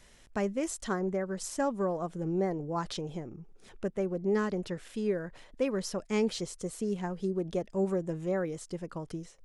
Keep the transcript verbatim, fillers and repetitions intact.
By this time there were several of the men watching him, but they would not interfere. They were so anxious to see how he would get over the various difficulties.